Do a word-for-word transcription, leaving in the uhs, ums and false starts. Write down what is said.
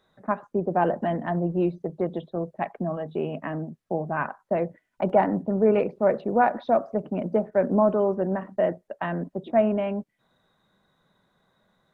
capacity development and the use of digital technology and for that. So again, some really exploratory workshops looking at different models and methods um, for training.